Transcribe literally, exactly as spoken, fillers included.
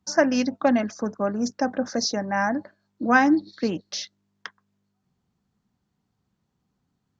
salir con el futbolista profesional Wayne Bridge.